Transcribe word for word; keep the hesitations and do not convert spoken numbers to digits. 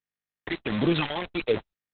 Scritto in brusa Monti e